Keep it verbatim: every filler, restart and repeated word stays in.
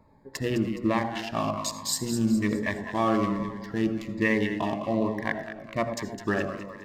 tailed black sharks seen in the aquarium trade today are all ca captive bred.